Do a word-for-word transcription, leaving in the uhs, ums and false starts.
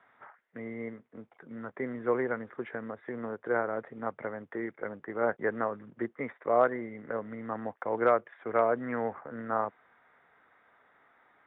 i na tim izoliranim slučajevima sigurno da treba raditi na preventivi. Preventiva je jedna od bitnih stvari. Evo, mi imamo kao grad suradnju na